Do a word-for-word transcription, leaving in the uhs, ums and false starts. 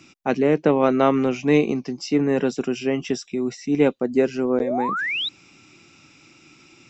А для этого нам нужны интенсивные разоруженческие усилия, поддерживаемые